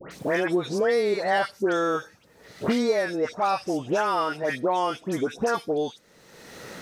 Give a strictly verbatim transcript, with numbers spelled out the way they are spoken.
And it was made after he and the Apostle John had gone to the temple